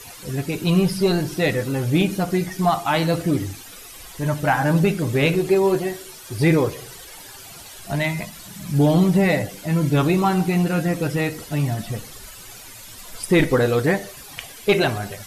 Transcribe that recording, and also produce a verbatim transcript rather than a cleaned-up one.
એટલે કે initial state એટલે વી સફિક્સમાં આઈ લખ્યું છે, તેનો પ્રારંભિક વેગ કેવો છે? ઝીરો છે. અને બોમ્બ છે એનું દ્રવ્યમાન કેન્દ્ર છે કશેક અહીંયા છે, સ્થિર પડેલો છે એટલા માટે.